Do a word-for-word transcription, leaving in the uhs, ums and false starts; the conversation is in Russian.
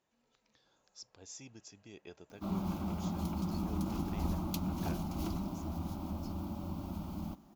спасибо тебе это такое хорошее сложное время пока